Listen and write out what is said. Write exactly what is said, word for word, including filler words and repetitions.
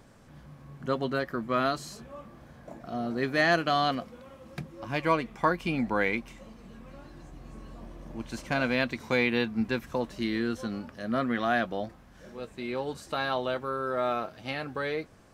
double-decker bus. Uh, they've added on a hydraulic parking brake, which is kind of antiquated and difficult to use and, and unreliable. With the old style lever uh, handbrake,